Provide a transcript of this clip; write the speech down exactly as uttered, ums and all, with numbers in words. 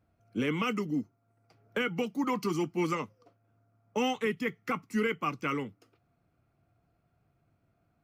les Madougou et beaucoup d'autres opposants ont été capturés par Talon.